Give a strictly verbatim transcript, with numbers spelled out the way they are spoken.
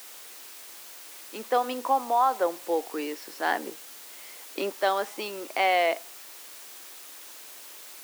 Então me incomoda um pouco isso, sabe? Então, assim, é...